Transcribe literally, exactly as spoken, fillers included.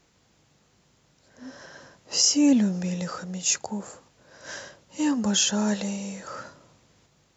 все любили хомячков и обожали их